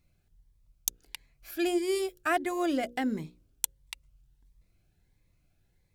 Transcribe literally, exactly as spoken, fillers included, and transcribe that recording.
Fli ɣi aɖewo le eme.